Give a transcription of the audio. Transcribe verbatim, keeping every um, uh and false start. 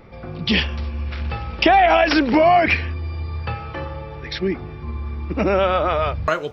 Okay, Heisenberg! Next week. All right, well.